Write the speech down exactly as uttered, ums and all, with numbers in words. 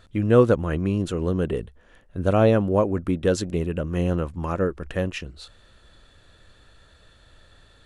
You know that my means are limited, and that I am what would be designated a man of moderate pretensions.